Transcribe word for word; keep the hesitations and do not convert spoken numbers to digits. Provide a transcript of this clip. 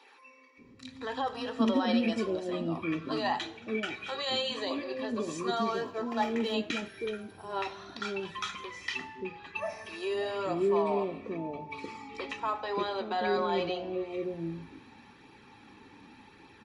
Look how beautiful the lighting is from this angle. Look at that. Amazing, because the snow is reflecting. Oh, it's beautiful. It's probably one of the better lighting